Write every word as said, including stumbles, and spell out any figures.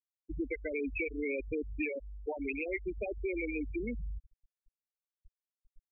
pe care îl cer toți oamenii. Ai gustat nemulțumiți?